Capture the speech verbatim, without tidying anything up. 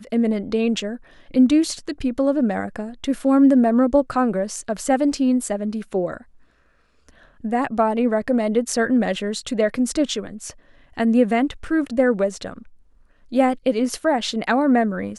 of imminent danger induced the people of America to form the memorable Congress of seventeen seventy-four. That body recommended certain measures to their constituents, and the event proved their wisdom. Yet it is fresh in our memories